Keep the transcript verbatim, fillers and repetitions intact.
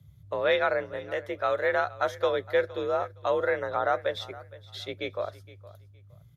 Hogeigarren mendetik aurrera asko ikertu da haurren garapen psikikoaz.